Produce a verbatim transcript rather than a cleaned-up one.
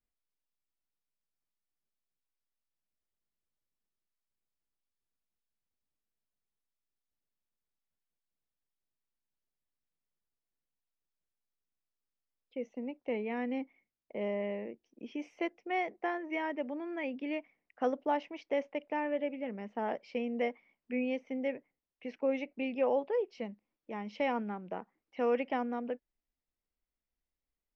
Kesinlikle yani e, hissetmeden ziyade bununla ilgili kalıplaşmış destekler verebilir. Mesela şeyinde bünyesinde psikolojik bilgi olduğu için yani şey anlamda teorik anlamda